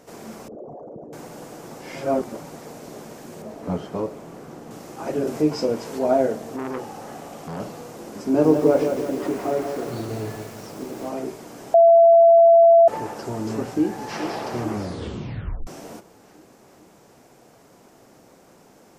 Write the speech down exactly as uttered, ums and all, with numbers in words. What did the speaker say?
No. No scope? I don't think so. It's wired. Huh? It's metal brush with two parts for the body. For feet?